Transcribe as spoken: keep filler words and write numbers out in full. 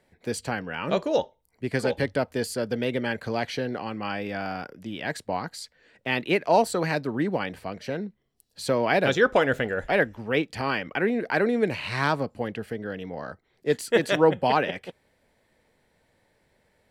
this time round. Oh, cool. Because cool. I picked up this uh, the Mega Man collection on my uh, the Xbox, and it also had the rewind function. So I had a, how's your pointer finger? I had a great time. I don't even I don't even have a pointer finger anymore. It's it's robotic.